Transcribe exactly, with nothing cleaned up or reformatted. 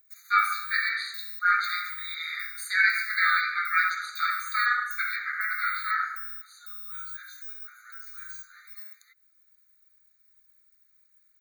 Almost finished. Roger. Series finale of Righteous Gemstones. Have you ever heard about her? So I was actually with my friends last night.